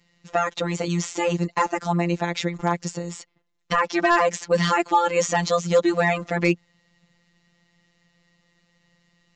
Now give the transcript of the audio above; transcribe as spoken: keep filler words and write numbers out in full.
Factories that use safe and ethical manufacturing practices. Pack your bags with high-quality essentials you'll be wearing for big